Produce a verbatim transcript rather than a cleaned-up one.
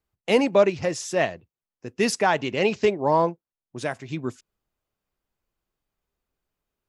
anybody has said that this guy did anything wrong was after he refused